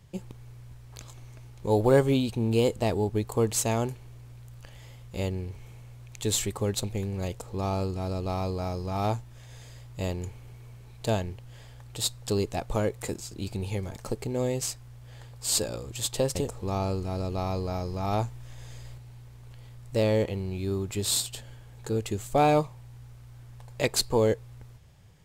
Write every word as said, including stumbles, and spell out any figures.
or whatever you can get that will record sound, and just record something like la la la la la la, and done. Just delete that part because you can hear my clicking noise. So just test it, la la la la la la there, and you just go to File, Export,